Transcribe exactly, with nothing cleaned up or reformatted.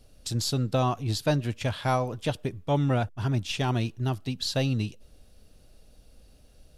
Sundar, Yuzvendra Chahal, Jasprit Bumrah, Mohammad Shami, Navdeep Saini,